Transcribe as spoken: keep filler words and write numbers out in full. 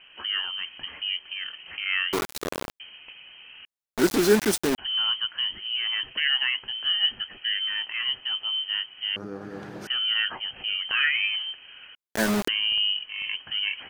This is interesting. And